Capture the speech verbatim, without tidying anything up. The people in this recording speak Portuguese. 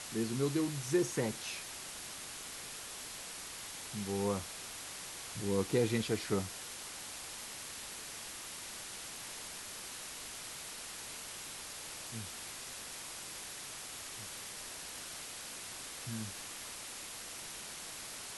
Beleza, o meu deu dezessete. Boa. Boa, o que a gente achou? Hum.